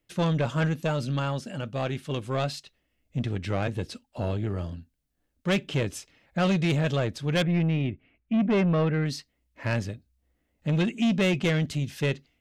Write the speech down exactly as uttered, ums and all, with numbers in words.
transformed one hundred thousand miles and a body full of rust into a drive that's all your own. Brake kits, L E D headlights, whatever you need, eBay Motors has it. And with eBay Guaranteed Fit,